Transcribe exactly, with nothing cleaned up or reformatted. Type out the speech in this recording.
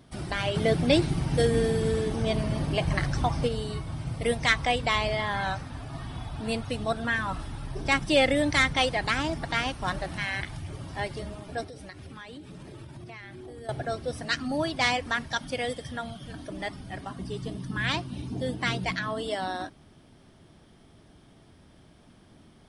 Đài lực ní cứ miền lệ nạ coffee rương ca cây đài là miền phi môn màu chắc chia rương ca cây là đáy và đáy còn là thà ở chừng đầu tư nặng mấy chà từ đầu tư nặng mũi đài ban cặp chia rơi từ nông cầm nứt ở bảo chia chừng máy cứ tay ta ao